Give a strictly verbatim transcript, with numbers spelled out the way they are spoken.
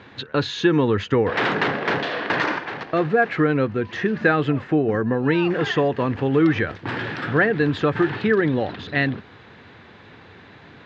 A similar story. A veteran of the two thousand four Marine assault on Fallujah, Brandon suffered hearing loss and